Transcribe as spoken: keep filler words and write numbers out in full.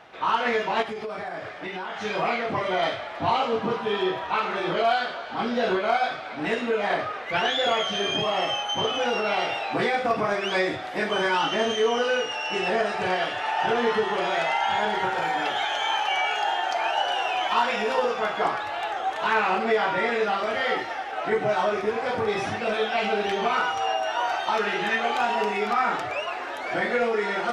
ஆலைகள் பாய்ச்சிக்குவாங்க. நீ ஆட்சியில் வழங்கப்படுற பால் உற்பத்தி அவருடைய விலை, மஞ்சள் விலை, நெல் விலை கலைஞர் ஆட்சியில் போல பொருட்கள் விலை உயர்த்தப்படவில்லை என்பதை நான் நேரடியோடு இந்த நேரத்தில் தெரிவித்துக் கொள்ள கடமைப்பட்டிருக்கிறேன். ஆக இது ஒரு பக்கம். ஆனால் அண்மையார் ஜெயலலிதா அவர்கள் இப்ப அவருக்கு இருக்கக்கூடிய சிந்தனை என்ன தெரியுமா? அவருடைய நினைவெல்லாம் என்ன தெரியுமா? பெங்களூரில்